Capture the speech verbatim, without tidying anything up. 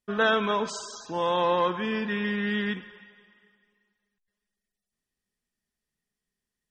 لَمَ الصَّابِرِينَ